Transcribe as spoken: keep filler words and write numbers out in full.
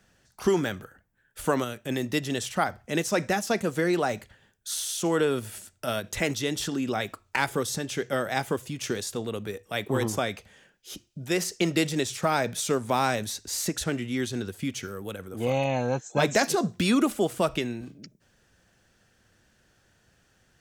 crew member from a, an indigenous tribe. And it's like, that's like a very like sort of uh, tangentially like Afrocentric or Afrofuturist a little bit, like where mm-hmm. it's like he, this indigenous tribe survives six hundred years into the future or whatever the fuck. Yeah, that's, that's like, that's a beautiful fucking...